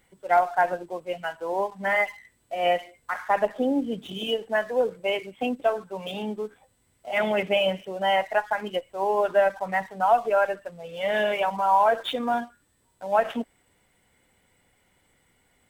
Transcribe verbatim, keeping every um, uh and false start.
Cultural Casa do Governador, né? É, a cada quinze dias, né? Duas vezes, sempre aos domingos. É um evento, né, para a família toda, começa nove horas da manhã e é uma ótima, é um ótimo